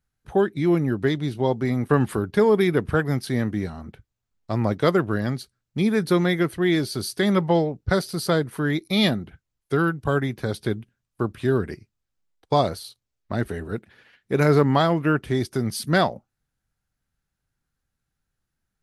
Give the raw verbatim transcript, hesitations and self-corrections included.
support you and your baby's well-being from fertility to pregnancy and beyond. Unlike other brands, Needed's omega three is sustainable, pesticide-free, and third-party tested for purity. Plus, my favorite, it has a milder taste and smell.